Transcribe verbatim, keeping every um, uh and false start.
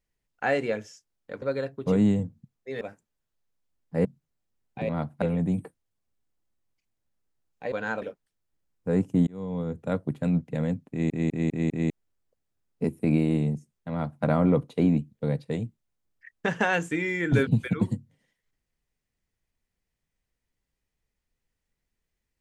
Adrials. La para que la escuché. Oye, Dime, pa. ahí, A ver, más fácil me tinca. ahí van a darlo. Sabéis que yo estaba escuchando últimamente eh, este que se llama Faraón Love Shady, ¿lo cachai? Sí, el del Perú.